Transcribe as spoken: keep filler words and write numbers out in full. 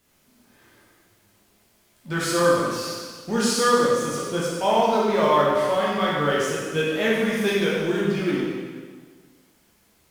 They're servants. We're servants. That's, that's all that we are, defined by grace, that, that everything that we're doing